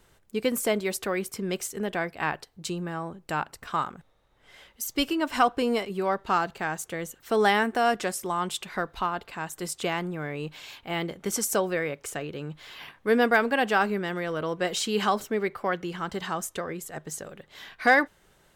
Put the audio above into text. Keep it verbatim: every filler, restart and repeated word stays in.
You can send your stories to mixedinthedark at gmail dot com. Speaking of helping your podcasters, Philantha just launched her podcast this January, and this is so very exciting. Remember, I'm going to jog your memory a little bit. She helps me record the Haunted House Stories episode. Her